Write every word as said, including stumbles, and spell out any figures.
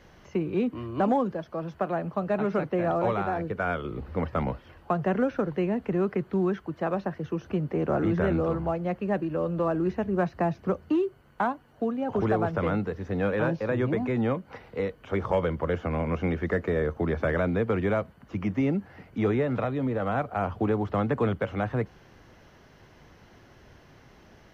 Sí, mm. de moltes cosas parlarem. Juan Carlos Exacte. Ortega, hola, hola, ¿qué tal? ¿qué tal? ¿Cómo estamos? Juan Carlos Ortega, creo que tú escuchabas a Jesús Quintero, a Luis del Olmo, a Iñaki Gabilondo, a Luisa Rivas Castro y a Julia Bustamante. Julia Bustamante, sí señor. Era, ¿Ah, sí? era yo pequeño, eh, soy joven, por eso no, no significa que Julia sea grande, pero yo era chiquitín y oía en Radio Miramar a Julia Bustamante con el personaje de